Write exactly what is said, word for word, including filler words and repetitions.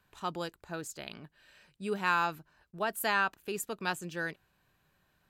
public posting. You have WhatsApp, Facebook Messenger, and